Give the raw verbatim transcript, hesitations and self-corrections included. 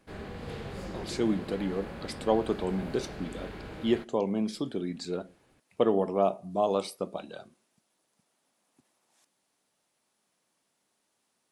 El seu interior es troba totalment descuidat i actualment s'utilitza per guardar bales de palla.